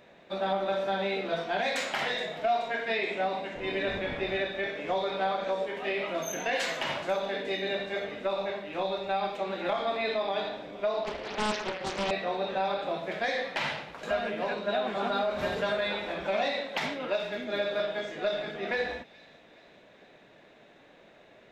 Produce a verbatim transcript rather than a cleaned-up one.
Down left hand, left hand, twelve fifty, twelve fifty, minute fifty, minute fifty, hold it down, twelve fifty, twelve fifty, twelve fifty, minute fifty, twelve fifty, hold it down, from the you're on the other twelve fifty, hold it down, twelve fifty, seventy, hold it down, now, ten seventy, ten thirty, left fifty, left fifty, left fifty, minute.